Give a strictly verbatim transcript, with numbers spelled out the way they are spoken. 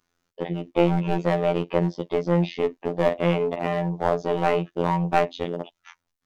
retained his American citizenship to the end and was a lifelong bachelor.